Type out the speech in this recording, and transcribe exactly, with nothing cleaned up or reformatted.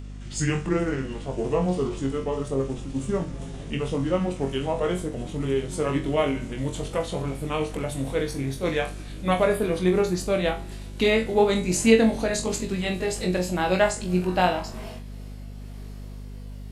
Siempre nos acordamos de los siete padres de la Constitución y nos olvidamos, porque no aparece, como suele ser habitual en muchos casos relacionados con las mujeres en la historia, no aparece en los libros de historia que hubo veintisiete mujeres constituyentes entre senadoras y diputadas.